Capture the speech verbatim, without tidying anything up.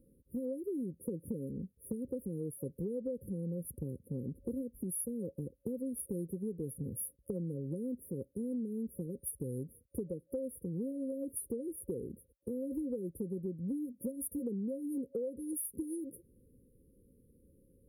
However, Pretend Shopify is the global commerce platform that helps you sell at every stage of your business, from the launch or online shop stage to the first real-life store stage, all the way to the "did we just hit a million orders" stage.